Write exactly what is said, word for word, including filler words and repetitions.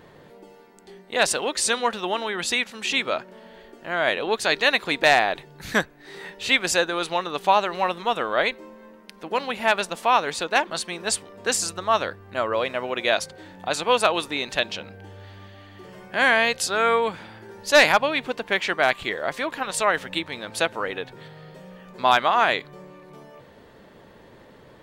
Yes, it looks similar to the one we received from Sheba. Alright, it looks identically bad. Sheba said there was one of the father and one of the mother, right? The one we have is the father, so that must mean this this is the mother. No, really, never would have guessed. I suppose that was the intention. Alright, so... Say, how about we put the picture back here? I feel kind of sorry for keeping them separated. My, my.